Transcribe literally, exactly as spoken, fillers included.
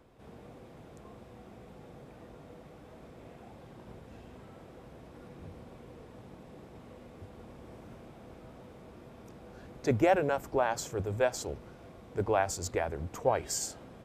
To get enough glass for the vessel, the glass is gathered twice.